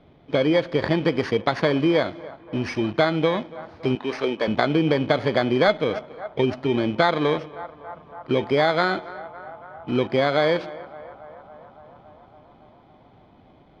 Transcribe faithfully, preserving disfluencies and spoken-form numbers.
es que gente que se pasa el día insultando, incluso intentando inventarse candidatos o instrumentarlos, lo que haga, lo que haga es